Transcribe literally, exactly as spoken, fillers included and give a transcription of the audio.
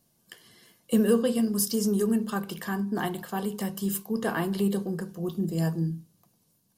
Im Übrigen muss diesen jungen Praktikanten eine qualitativ gute Eingliederung geboten werden.